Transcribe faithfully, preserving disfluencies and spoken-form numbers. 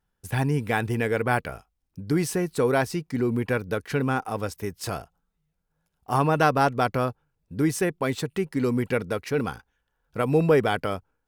राजधानी गान्धीनगरबाट दुई सय चौरासी किलोमिटर दक्षिणमा अवस्थित छ। अहमदाबादबाट दुई सय पैँसट्ठी किलोमिटर दक्षिणमा र मुम्बईबाट